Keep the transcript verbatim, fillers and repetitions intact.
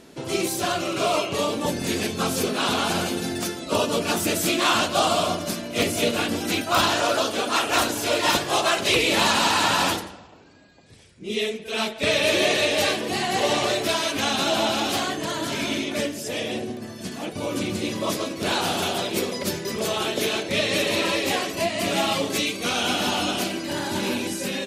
Guisarlo como un crimen pasional, todo un asesinato, encierran un disparo, el odio más rancio y la cobardía. Mientras que voy ganar y vencer al político contrario, no haya que